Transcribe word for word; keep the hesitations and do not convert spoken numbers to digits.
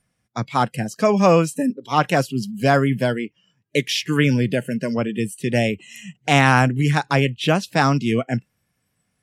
a podcast co-host, and the podcast was very, very extremely different than what it is today. And we ha- I had just found you, and